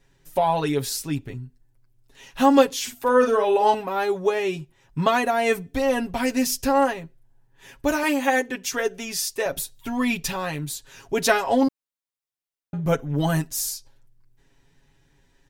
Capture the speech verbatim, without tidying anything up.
folly of sleeping. How much further along my way might I have been by this time? But I had to tread these steps three times, which I only but once.